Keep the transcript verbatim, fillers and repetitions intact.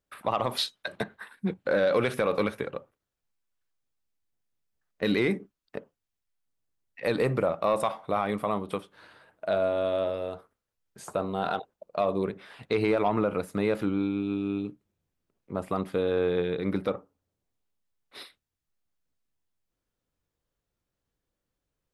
ما اعرفش. آه، قول لي اختيارات، قول لي اختيارات. الايه؟ الابره، اه صح، لا عيون فعلا ما بتشوفش. آه استنى انا. اه دوري. ايه هي العمله الرسميه في ال... مثلا في انجلترا؟